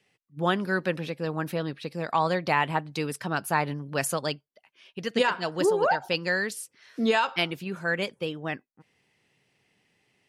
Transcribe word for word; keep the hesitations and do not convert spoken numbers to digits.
one group in particular, one family in particular, all their dad had to do was come outside and whistle. Like he did like yeah. a whistle Woo-hoo! with their fingers. Yep. And if you heard it, they went